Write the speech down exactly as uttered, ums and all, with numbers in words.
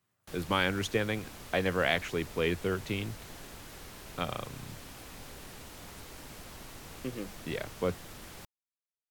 is my understanding. I never actually played thirteen. Um, mm-hmm. Yeah, but